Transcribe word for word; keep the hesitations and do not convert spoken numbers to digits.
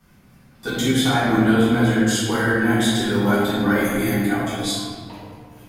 The two side windows measure square next to the left and right hand couches.